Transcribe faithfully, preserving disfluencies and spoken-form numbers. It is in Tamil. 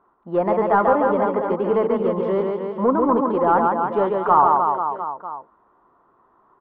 எனது தவறு எனக்கு தெரிகிறது என்று முணுமுணுக்கிறான் ஜெர்காவ்.